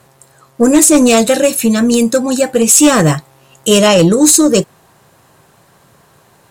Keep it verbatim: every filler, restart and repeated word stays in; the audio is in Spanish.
Una señal de refinamiento muy apreciada era el uso de